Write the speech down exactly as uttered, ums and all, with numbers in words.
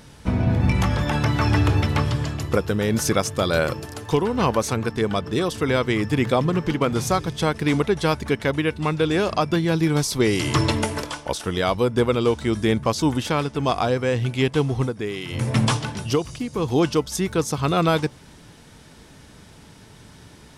ප්‍රථමයෙන් සිරස්තල කොරෝනා වසංගතය මැද්දේ ඔස්ට්‍රේලියාවේ ඉදිරි ගමන පිළිබඳ සාකච්ඡා කිරීමට ජාතික කැබිනට් මණ්ඩලය අද යලි රැස් වේ. ඔස්ට්‍රේලියාව දෙවන ලෝක යුද්ධයෙන් පසු විශාලතම අයවැය හිඟියට මුහුණ දෙයි. ජොබ් කීපර් හෝ ජොබ් සීකර් සහ අනාගත